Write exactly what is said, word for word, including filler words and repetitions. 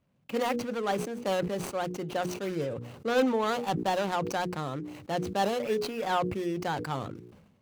Connect with a licensed therapist selected just for you. Learn more at better help dot com. That's better help dot com.